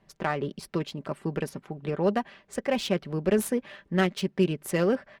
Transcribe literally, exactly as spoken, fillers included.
Австралии источников выбросов углерода сокращать выбросы на четыре целых